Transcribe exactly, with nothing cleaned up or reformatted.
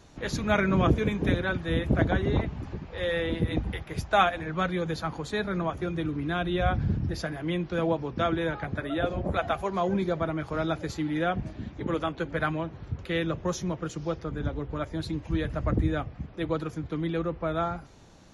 Es una renovación integral de esta calle eh, que está en el barrio de San José, renovación de luminaria, de saneamiento, de agua potable, de alcantarillado, plataforma única para mejorar la accesibilidad y por lo tanto esperamos que en los próximos presupuestos de la corporación se incluya esta partida de cuatrocientos mil euros para